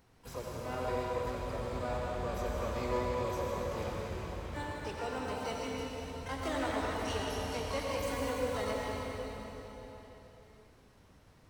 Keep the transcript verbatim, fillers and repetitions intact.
Hazte la mamografía, el test de sangre oculta alergia.